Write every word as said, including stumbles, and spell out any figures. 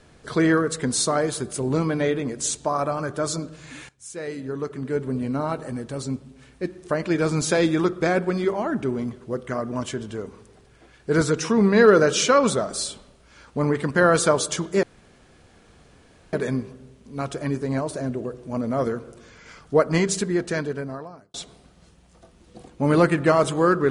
Clear, it's concise, it's illuminating, it's spot on. It doesn't say you're looking good when you're not, and it doesn't, it frankly doesn't say you look bad when you are doing what God wants you to do. It is a true mirror that shows us when we compare ourselves to it and not to anything else and to one another, what needs to be attended in our lives. When we look at God's Word, we